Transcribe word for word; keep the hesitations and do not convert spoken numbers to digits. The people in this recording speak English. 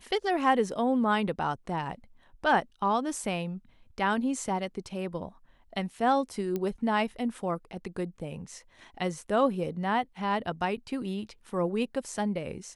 Fiddler had his own mind about that, but all the same, down he sat at the table, and fell to with knife and fork at the good things, as though he had not had a bite to eat for a week of Sundays.